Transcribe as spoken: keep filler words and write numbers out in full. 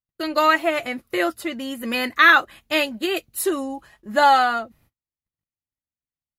You can go ahead and filter these men out and get to the